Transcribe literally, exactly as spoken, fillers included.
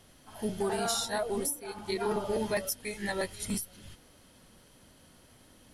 kugurisha urusengero rwubatswe n'abakirisitu.